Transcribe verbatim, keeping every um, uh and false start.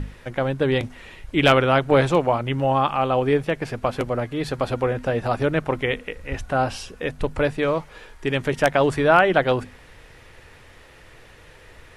francamente bien. Y la verdad, pues eso, pues animo a, a la audiencia que se pase por aquí, se pase por estas instalaciones, porque estas estos precios tienen fecha de caducidad y la caducidad